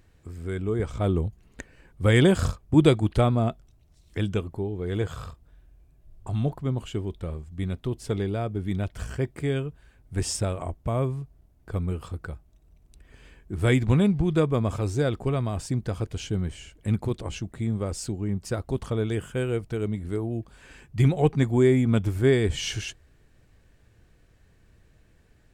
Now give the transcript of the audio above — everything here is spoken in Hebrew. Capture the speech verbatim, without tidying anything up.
ולא יכל לו. וילך בודה גותמה אל דרכו, וילך עמוק במחשבותיו, בינתו צללה בבינת חקר ושר אפיו כמרחקה. והתבונן בודה במחזה על כל המעשים תחת השמש, ענקות עשוקים ואסורים, צעקות חללי חרב תרם יגבעו, דמעות נגועי מדווה, ש...